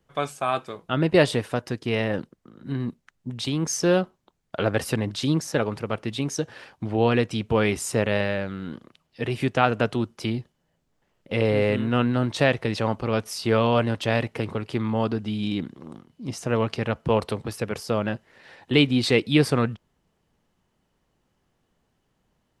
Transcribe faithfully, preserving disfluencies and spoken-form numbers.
passato. A me piace il fatto che mh, Jinx, la versione Jinx, la controparte Jinx, vuole tipo essere mh, rifiutata da tutti e Mhm. non, non cerca, diciamo, approvazione o cerca in qualche modo di mh, instaurare qualche rapporto con queste persone. Lei dice: Io sono